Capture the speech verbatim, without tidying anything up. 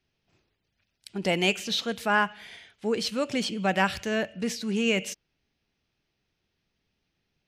Und der nächste Schritt war, wo ich wirklich überdachte, bist du hier jetzt